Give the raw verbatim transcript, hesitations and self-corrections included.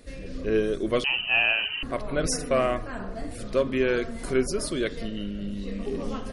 Uważam, że partnerstwa w dobie kryzysu, jaki